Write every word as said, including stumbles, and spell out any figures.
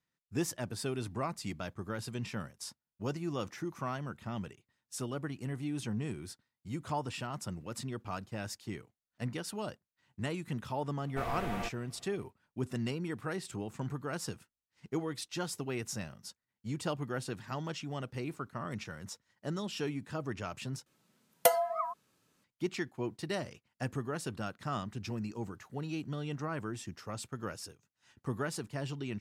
This episode is brought to you by Progressive Insurance. Whether you love true crime or comedy, celebrity interviews or news, you call the shots on what's in your podcast queue. And guess what? Now you can call them on your auto insurance too with the Name Your Price tool from Progressive. It works just the way it sounds. You tell Progressive how much you want to pay for car insurance, and they'll show you coverage options. Get your quote today at Progressive dot com to join the over twenty-eight million drivers who trust Progressive. Progressive Casualty Insurance